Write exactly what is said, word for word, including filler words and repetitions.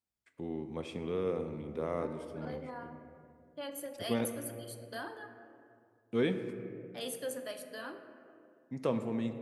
Tipo, machine learning, dados, tudo mais. Tipo. Legal. É, você- Você é isso que você está conhece? estudando? Oi? É isso que você está estudando? Então, me formei em